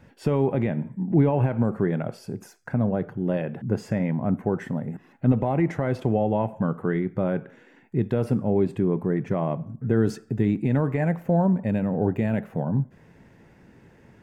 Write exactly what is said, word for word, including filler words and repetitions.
So again, we all have mercury in us. It's kind of like lead, the same, unfortunately. And the body tries to wall off mercury, but it doesn't always do a great job. There's the inorganic form and an organic form.